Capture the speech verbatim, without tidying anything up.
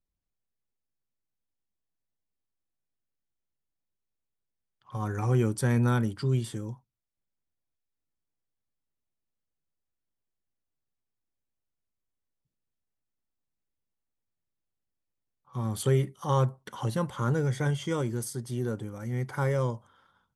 啊，然后有在那里住一宿。啊，所以啊，好像爬那个山需要一个司机的，对吧？因为他要